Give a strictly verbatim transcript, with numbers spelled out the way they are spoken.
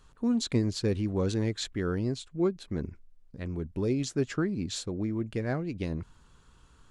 Coonskin said he was an experienced woodsman and would blaze the trees so we would get out again.